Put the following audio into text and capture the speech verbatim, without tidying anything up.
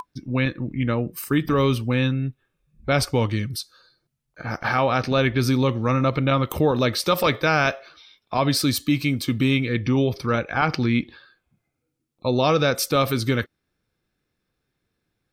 win, you know, free throws win basketball games. How athletic does he look running up and down the court? Like stuff like that, obviously speaking to being a dual threat athlete, a lot of that stuff is going to